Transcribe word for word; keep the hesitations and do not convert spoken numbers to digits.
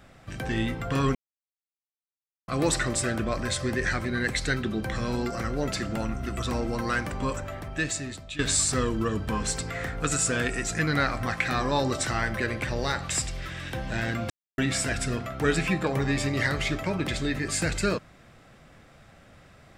the bone. I was concerned about this with it having an extendable pole, and I wanted one that was all one length, but this is just so robust. As I say, it's in and out of my car all the time, getting collapsed and reset up, whereas if you've got one of these in your house, you'll probably just leave it set up.